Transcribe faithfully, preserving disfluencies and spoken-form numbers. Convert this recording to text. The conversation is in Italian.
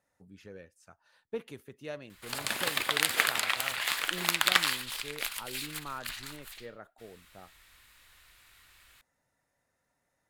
o viceversa, perché effettivamente non sei interessata unicamente all'immagine che racconta.